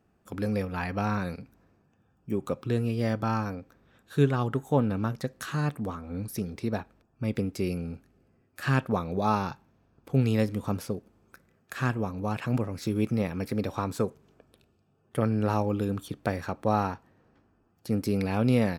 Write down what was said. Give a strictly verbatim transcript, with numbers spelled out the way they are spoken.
กับเรื่องเลวร้ายบ้างอยู่กับเรื่องแย่ๆบ้างคือเราทุกคนนะมักจะคาดหวังสิ่งที่แบบไม่เป็นจริงคาดหวังว่าพรุ่งนี้เราจะมีความสุขคาดหวังว่าทั้งหมดของชีวิตเนี่ยมันจะมีแต่ความสุขจนเราลืมคิดไปครับว่าจริงๆแล้วเนี่ย